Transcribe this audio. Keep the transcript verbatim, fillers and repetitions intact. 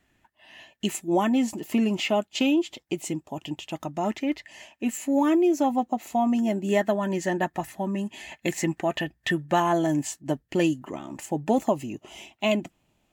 If one is feeling shortchanged, it's important to talk about it. If one is overperforming and the other one is underperforming, it's important to balance the playground for both of you. And